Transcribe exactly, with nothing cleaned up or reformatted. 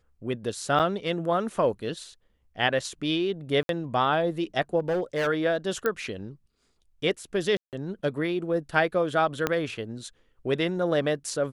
with the sun in one focus, at a speed given by the equable area description, its position agreed with Tycho's observations within the limits of